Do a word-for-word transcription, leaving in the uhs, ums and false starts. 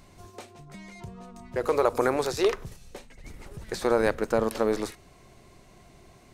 Ya cuando la ponemos así, es hora de apretar otra vez los